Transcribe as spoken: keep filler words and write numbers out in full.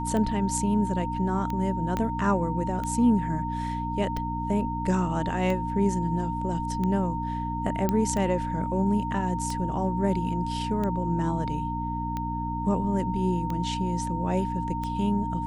It sometimes seems that I cannot live another hour without seeing her, yet, thank God, I have reason enough left to know that every sight of her only adds to an already incurable malady. What will it be when she is the wife of the King of